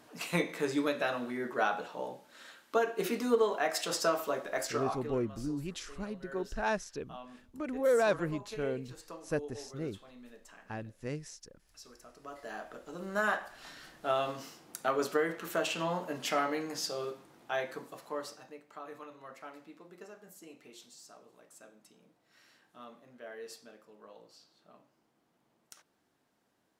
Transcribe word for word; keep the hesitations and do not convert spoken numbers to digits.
because you went down a weird rabbit hole. But if you do a little extra stuff like the extra little boy Blue, he tried to go past him, um, but wherever sort of he okay, turned, set the snake and faced him. So we talked about that, but other than that, um, I was very professional and charming, so I, of course, I think probably one of the more charming people because I've been seeing patients since I was like seventeen um, in various medical roles. So.